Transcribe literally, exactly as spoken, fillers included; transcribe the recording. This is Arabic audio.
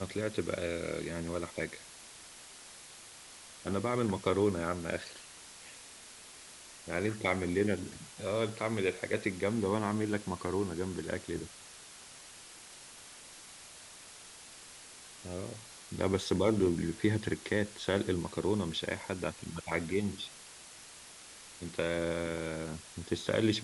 طلعت بقى يعني ولا حاجة. انا بعمل مكرونة يا عم اخر. يعني انت عامل لنا ال- اه انت عامل الحاجات الجامدة وانا عامل لك مكرونة جنب الاكل ده. اه. لا بس برضو اللي فيها تركات سلق المكرونة مش اي حد عشان ما تعجنش. انت انت تستقلش